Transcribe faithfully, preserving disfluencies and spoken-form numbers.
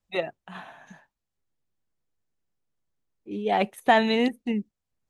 Ya, ya sen beni